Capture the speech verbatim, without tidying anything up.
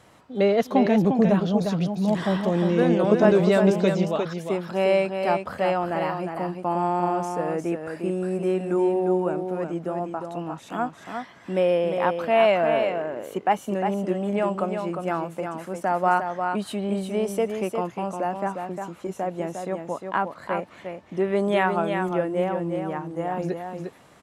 Mais est-ce qu'on gagne beaucoup d'argent subitement quand on est, quand on devient Miss Côte d'Ivoire? C'est vrai qu'après, on a la récompense, des prix, des lots, un peu des dons partout, machin. Mais après, c'est pas synonyme de millions, comme j'ai dit, en fait. Il faut savoir utiliser cette récompense-là, faire fructifier ça, bien sûr, pour après devenir millionnaire ou milliardaire.